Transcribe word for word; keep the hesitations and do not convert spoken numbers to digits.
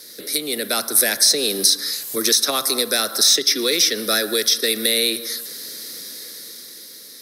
Opinion about the vaccines. We're just talking about the situation by which they may